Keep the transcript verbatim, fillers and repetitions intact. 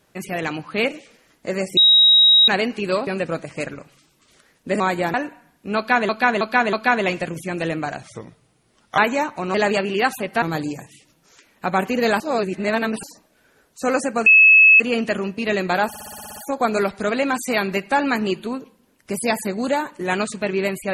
de la mujer, es decir, la veintidós de protegerlo. Desde haya no cabe, no cabe, no cabe, no cabe la interrupción del embarazo. Haya o no la viabilidad fetal de anomalías. A partir de las solo se podría interrumpir el embarazo cuando los problemas sean de tal magnitud que sea segura la no supervivencia